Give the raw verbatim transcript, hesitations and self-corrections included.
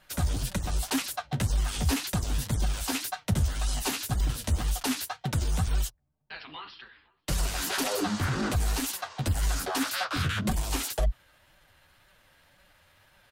That's a monster.